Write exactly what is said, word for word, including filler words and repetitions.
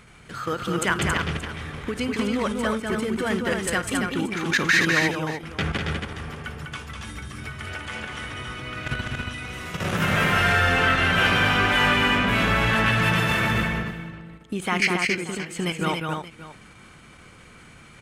和平讲讲，普京承诺将不间断地向印度出售石油。以下是详细内容。